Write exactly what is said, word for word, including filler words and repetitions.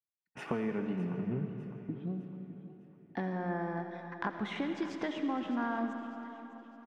swojej rodziny. Mhm. Mhm. E, a poświęcić też można